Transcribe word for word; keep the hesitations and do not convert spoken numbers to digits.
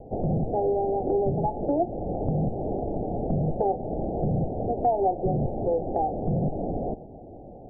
Стояние или трассы. Какая возможность совершать?